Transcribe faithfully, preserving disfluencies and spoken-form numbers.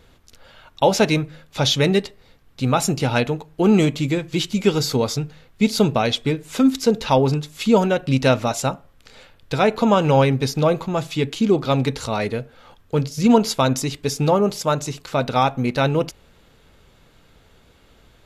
Außerdem verschwendet die Massentierhaltung unnötige, wichtige Ressourcen, wie zum Beispiel fünfzehntausendvierhundert Liter Wasser, drei Komma neun bis neun Komma vier Kilogramm Getreide und siebenundzwanzig bis neunundzwanzig Quadratmeter Nutzfläche.